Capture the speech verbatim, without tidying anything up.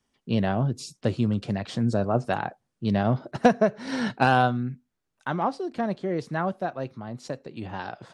You know, it's the human connections. I love that, you know. um, I'm also kind of curious now with that like mindset that you have,